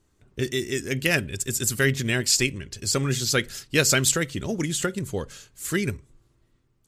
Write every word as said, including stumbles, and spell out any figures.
It, it, again, it's, it's it's a very generic statement. If someone is just like, yes, I'm striking. Oh, what are you striking for? Freedom.